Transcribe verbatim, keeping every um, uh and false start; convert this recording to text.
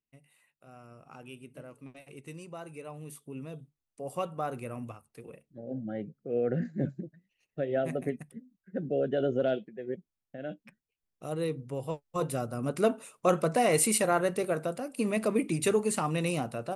अ, आगे की तरफ। मैं इतनी बार गिरा हूँ स्कूल में, बहुत बार गिरा हूँ भागते हुए। Oh my God. भाई आप तो फिर बहुत ज्यादा शरारती थे फिर, है ना? अरे बहुत ज्यादा मतलब। और पता है ऐसी शरारतें करता था कि मैं कभी टीचरों के सामने नहीं आता था।